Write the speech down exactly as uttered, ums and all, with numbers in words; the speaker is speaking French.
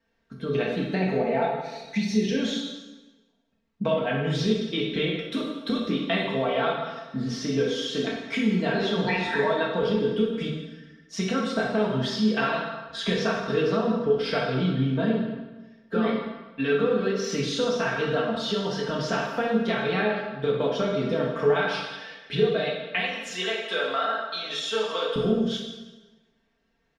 La photographie est incroyable. Puis c'est juste, bon, la musique épique, tout, tout est incroyable. C'est la culmination de l'histoire, l'apogée de tout. Puis c'est quand tu t'attardes aussi à ce que ça représente pour Charlie lui-même. Comme oui. le gars, c'est ça sa rédemption, c'est comme sa fin de carrière de boxeur qui était un crash. Puis là, ben, indirectement, il se retrouve